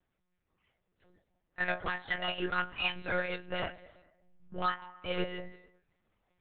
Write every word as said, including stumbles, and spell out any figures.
And the question that you want to answer is this: what is